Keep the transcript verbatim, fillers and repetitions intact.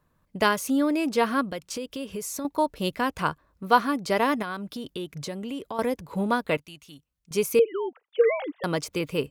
दासियों ने जहाँ बच्चे के हिस्सों को फेंका था वहाँ जरा नाम की एक जंगली औरत घूमा करती थी जिसे लोग चुड़ैल समझते थे।